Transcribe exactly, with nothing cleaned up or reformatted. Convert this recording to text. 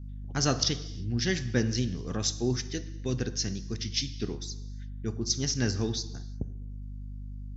A za třetí, můžeš v benzínu rozpouštět podrcený kočičí trus, dokud směs nezhoustne.